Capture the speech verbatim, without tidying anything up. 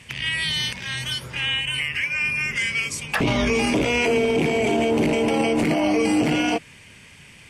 La vida, la vida es un